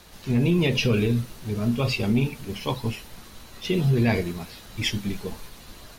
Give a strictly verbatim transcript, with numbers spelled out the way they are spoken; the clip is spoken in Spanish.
la Niña Chole levantó hacia mí los ojos llenos de lágrimas y suplicó: